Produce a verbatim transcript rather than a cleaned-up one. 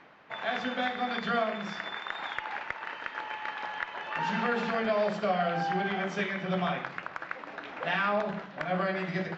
Asher Beck on the drums. When she first joined All Stars, she wouldn't even sing into the mic. Now, whenever I need to get the